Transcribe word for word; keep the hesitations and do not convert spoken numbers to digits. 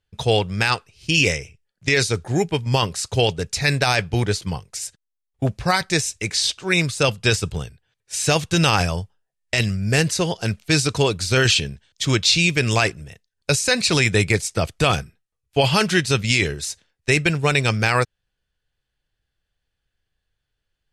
called Mount Hiei. There's a group of monks called the Tendai Buddhist monks who practice extreme self-discipline, self-denial, and mental and physical exertion to achieve enlightenment. Essentially, they get stuff done. For hundreds of years, they've been running a marathon